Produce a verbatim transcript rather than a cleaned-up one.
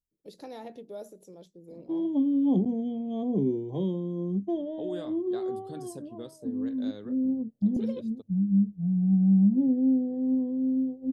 Ich kann ja Happy Birthday zum Beispiel singen auch. Oh ja, ja, du könntest Happy Birthday ra äh, rappen. Tatsächlich.